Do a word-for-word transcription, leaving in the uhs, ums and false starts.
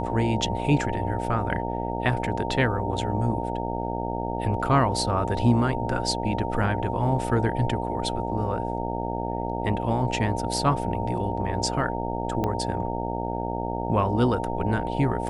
rage and hatred in her father after the terror was removed, and Carl saw that he might thus be deprived of all further intercourse with Lilith, and all chance of softening the old man's heart towards him, while Lilith would not hear of